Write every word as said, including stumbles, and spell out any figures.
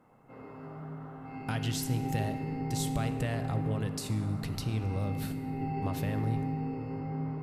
I just think that despite that, I wanted to continue to love my family.